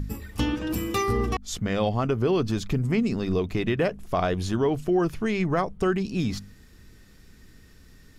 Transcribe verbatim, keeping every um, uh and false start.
Smale Honda Village is conveniently located at five zero four three Route thirty East,